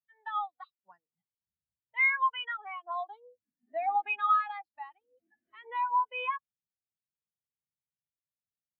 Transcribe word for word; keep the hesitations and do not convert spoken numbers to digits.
handle that one. There will be no hand-holding, there will be no eyelash batting, and there will be a